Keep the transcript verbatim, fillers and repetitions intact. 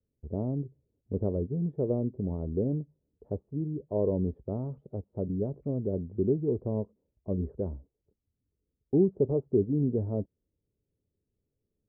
بودند متوجه می‌شوند که معلم تصویری آرامش بخش از طبیعت را در جلوی اتاق آویخته است. او سپس توضیح می‌دهد